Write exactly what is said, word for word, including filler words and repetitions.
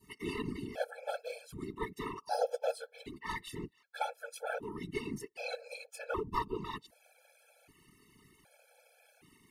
Every Monday as we break down all the buzzer beating action, conference rivalry games, and need-to-know bubble match.